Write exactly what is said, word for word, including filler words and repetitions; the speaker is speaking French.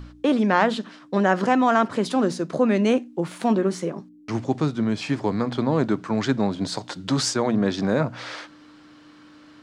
et l'image, on a vraiment l'impression de se promener au fond de l'océan. Je vous propose de me suivre maintenant et de plonger dans une sorte d'océan imaginaire.